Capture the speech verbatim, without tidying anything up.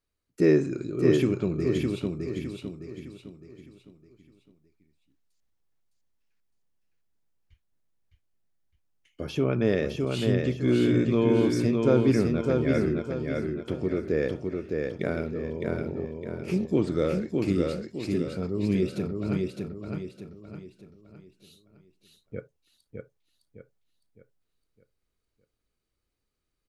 で、お仕事もできるし、お仕事もできるし。場所はね、新宿のセンタービルの中にある、中にあるところで、ところで、あの、キンコーズが経営さん運営してるのかな。運営してるのかな。いや、いや、いや、